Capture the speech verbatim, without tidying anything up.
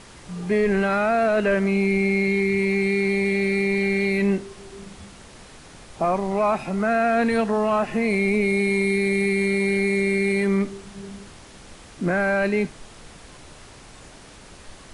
العالمين الرحمن الرحيم مالك